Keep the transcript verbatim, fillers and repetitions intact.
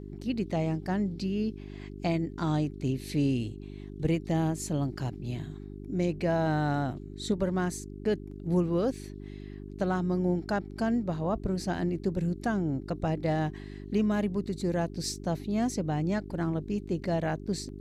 lagi ditayangkan di N I T V. Berita selengkapnya. Mega Supermarket Woolworths telah mengungkapkan bahwa perusahaan itu berhutang kepada lima ribu tujuh ratus stafnya sebanyak kurang lebih tiga ratus